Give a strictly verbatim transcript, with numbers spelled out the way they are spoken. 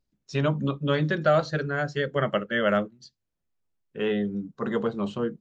Sí, no, no, no he intentado hacer nada así, bueno, aparte de brownies, eh, porque pues no soy